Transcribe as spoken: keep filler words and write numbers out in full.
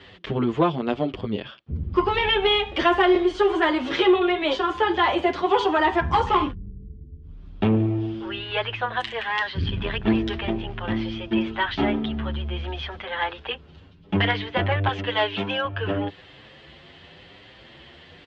pour le voir en avant-première. Coucou mes bébés, grâce à l'émission vous allez vraiment m'aimer. Je suis un soldat et cette revanche on va la faire ensemble. Oui, Alexandra Ferrer, je suis directrice de casting pour la société Starshine qui produit des émissions de télé-réalité. Voilà, je vous appelle parce que la vidéo que vous...